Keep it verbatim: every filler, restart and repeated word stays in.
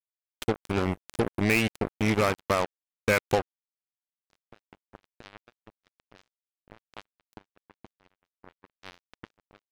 talking to them, talking to me, talking to you guys about their problems.